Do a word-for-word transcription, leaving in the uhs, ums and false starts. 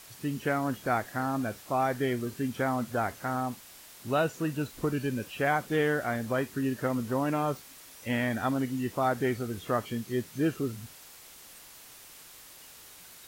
listing challenge dot com. That's five day listing challenge dot com. Leslie just put it in the chat there. I invite for you to come and join us, and I'm going to give you five days of instruction. If this was